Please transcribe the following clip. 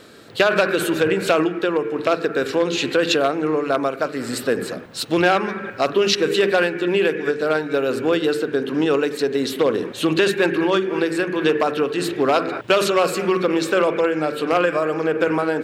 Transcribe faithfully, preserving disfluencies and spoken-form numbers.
Chiar dacă suferința luptelor purtate pe front și trecerea anilor le-a marcat existența. Spuneam atunci că fiecare întâlnire cu veteranii de război este pentru mine o lecție de istorie. Sunteți pentru noi un exemplu de patriotism curat. Vreau să vă asigur că Ministerul Apărării Naționale va rămâne permanent